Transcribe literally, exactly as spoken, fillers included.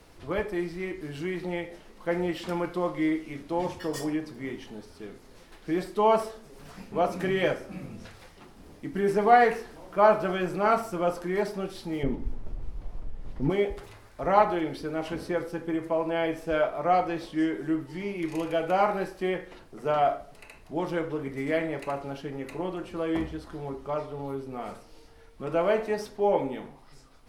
В этой жизни в конечном итоге и то, что будет в вечности. Христос воскрес и призывает каждого из нас воскреснуть с Ним. Мы радуемся, наше сердце переполняется радостью любви и благодарности за Божие благодеяние по отношению к роду человеческому и к каждому из нас. Но давайте вспомним,